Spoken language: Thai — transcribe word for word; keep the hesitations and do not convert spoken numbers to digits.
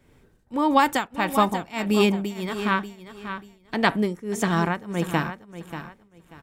เมื่อวัดจากแพลตฟอร์มของ Airbnb นะคะอันดับหนึ่งคือสหรัฐอเมริกา